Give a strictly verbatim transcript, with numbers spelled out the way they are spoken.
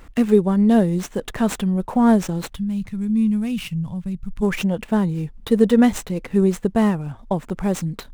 Everyone knows that custom requires us to make a remuneration of a proportionate value to the domestic who is the bearer of the present.